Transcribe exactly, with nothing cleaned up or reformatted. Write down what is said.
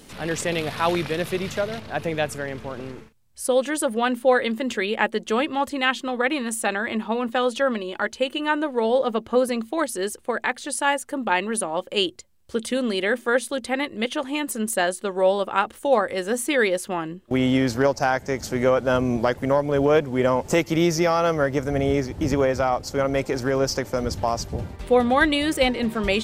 understanding how we benefit each other. I think that's very important. Soldiers of one four Infantry at the Joint Multinational Readiness Center in Hohenfels, Germany, are taking on the role of opposing forces for Exercise Combined Resolve eight. Platoon leader First Lieutenant Mitchell Hansen says the role of Op four is a serious one. We use real tactics. We go at them like we normally would. We don't take it easy on them or give them any easy, easy ways out. So we want to make it as realistic for them as possible. For more news and information,